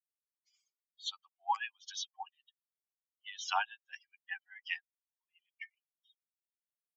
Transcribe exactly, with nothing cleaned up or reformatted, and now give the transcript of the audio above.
So the boy was disappointed. He decided that he would never again believe in dreams.